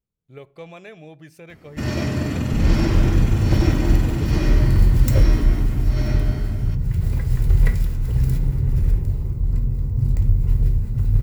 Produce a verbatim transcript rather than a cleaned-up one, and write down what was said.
ଲୋକମାନେ ମୋ ବିଷୟରେ କହି